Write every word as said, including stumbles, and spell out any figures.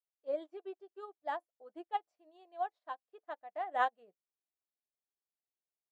LGBTQ plus অধিকার ছিনিয়ে নেওয়ার সাক্ষী থাকাটা রাগের।